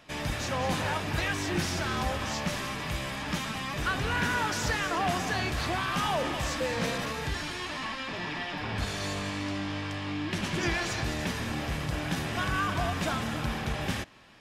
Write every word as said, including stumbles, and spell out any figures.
So have messy sounds. I love San Jose crowds. Yeah. This is my hometown.